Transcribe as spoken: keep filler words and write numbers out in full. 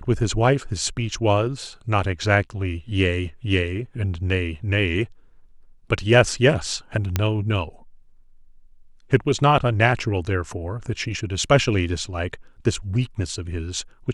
With his wife his speech was, not exactly yea, yea, and nay, nay, but yes, yes, and no, no. It was not unnatural, therefore, that she should especially dislike this weakness of his, which